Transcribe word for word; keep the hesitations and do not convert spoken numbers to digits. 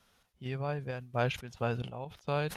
Hierbei werden beispielsweise Laufzeit